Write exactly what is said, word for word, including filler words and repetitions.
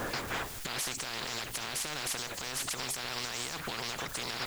básica en la casa, se le puede preguntar a una I A por una rutina